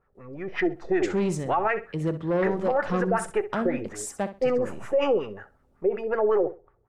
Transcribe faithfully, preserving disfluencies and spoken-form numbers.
You should too. Treason Why? is a blow that comes unexpectedly. Insane. Maybe even a little